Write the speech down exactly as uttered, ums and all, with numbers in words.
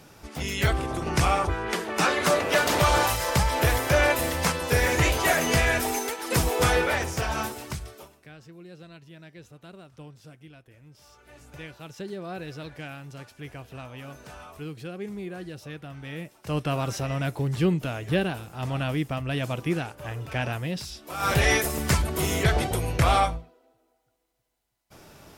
Y yo aquí tumbado, algo que amor, te dije ayer, tu vuelves a... Que si volies energia en aquesta tarda, doncs aquí la tens. Dejar-se llevar és el que ens explica Flavio. Producció de Vilmira, ja sé, també tota Barcelona conjunta. I ara, amb una V I P amb Laia Partida, encara més. I aquí tumbado.